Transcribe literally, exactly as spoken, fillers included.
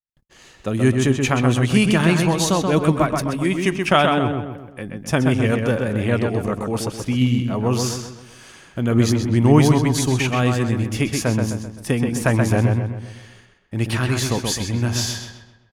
their YouTube channels. Hey guys, what's up? Welcome back to my YouTube channel. And Timmy heard it, and he heard it over a course of three hours. And now he's, we know he's not been socialising, and he takes in, things, things in, and he can't stop saying this.